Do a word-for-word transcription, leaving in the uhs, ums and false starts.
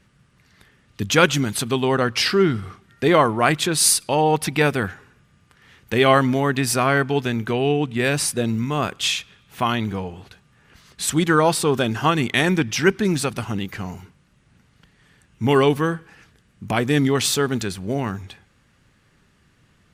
The judgments of the Lord are true. They are righteous altogether. They are more desirable than gold, yes, than much fine gold. Sweeter also than honey and the drippings of the honeycomb. Moreover, by them your servant is warned.